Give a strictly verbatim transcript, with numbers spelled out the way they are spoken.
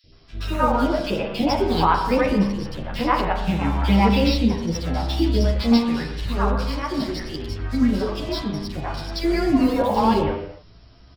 Control stick connected to lock braking system, backup camera, navigation system, keyless entry, power passenger seat, remote ignition strap, steering wheel audio.